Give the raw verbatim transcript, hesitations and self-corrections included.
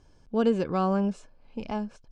"What is it, Rawlings?" he asked.